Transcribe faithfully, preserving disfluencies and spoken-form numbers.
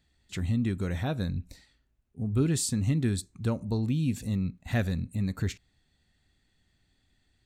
or Hindu go to heaven. Well, Buddhists and Hindus don't believe in heaven in the Christian.